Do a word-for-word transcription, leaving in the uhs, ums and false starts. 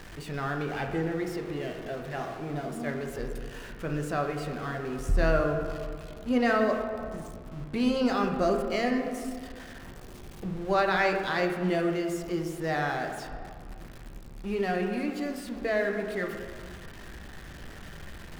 Salvation Army. I've been a recipient of help, you know, services from the Salvation Army. So, you know, being on both ends, what I, I've noticed is that, you know, you just better be careful.